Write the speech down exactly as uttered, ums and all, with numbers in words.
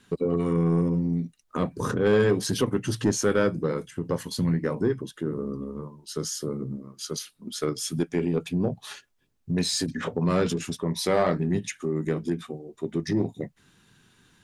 Euh, Après, c'est sûr que tout ce qui est salade, bah, tu peux pas forcément les garder parce que euh, ça, se- ça, se- ça se dépérit rapidement. Mais si c'est du fromage, des choses comme ça, à la limite, tu peux garder pour, pour d'autres jours, quoi.